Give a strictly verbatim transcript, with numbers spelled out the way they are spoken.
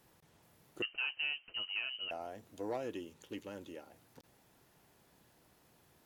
Variety Clevelandii.